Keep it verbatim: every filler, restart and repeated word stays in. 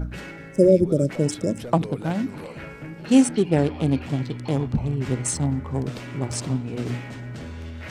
So where we got our first guest onto the phone. Here's the very enigmatic L P with a song called Lost on You.